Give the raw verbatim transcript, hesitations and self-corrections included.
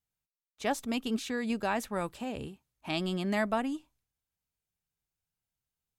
Just making sure you guys were okay. Hanging in there, buddy?